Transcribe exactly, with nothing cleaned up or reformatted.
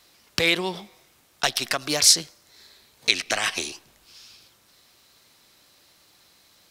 pero hay que cambiarse el traje.